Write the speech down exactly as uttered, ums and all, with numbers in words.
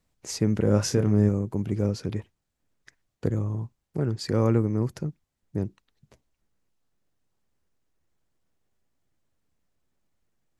siempre va a ser medio complicado salir. Pero bueno, si hago algo que me gusta, bien.